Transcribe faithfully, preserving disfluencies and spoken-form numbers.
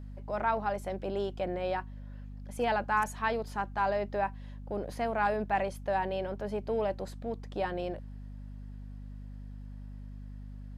kun on rauhallisempi liikenne ja siellä taas hajut saattaa löytyä, kun seuraa ympäristöä, niin on tosi tuuletusputkia, niin